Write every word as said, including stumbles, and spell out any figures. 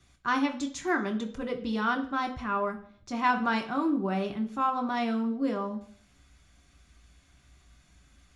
I have determined to put it beyond my power to have my own way and follow my own will.